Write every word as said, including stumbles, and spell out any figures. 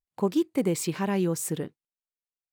小切手で支払いをする。